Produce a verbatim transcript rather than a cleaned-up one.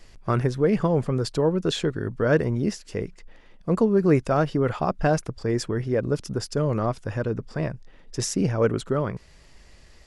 On his way home from the store with the sugar, bread, and yeast cake, Uncle Wiggily thought he would hop past the place where he had lifted the stone off the head of the plant to see how it was growing.